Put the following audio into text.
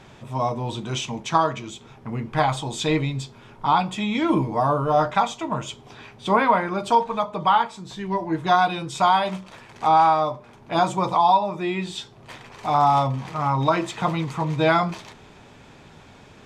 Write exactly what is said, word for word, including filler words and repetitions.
uh, those additional charges, and we can pass those savings on to you, our uh, customers. So anyway, let's open up the box and see what we've got inside. Uh, as with all of these um, uh, lights coming from them,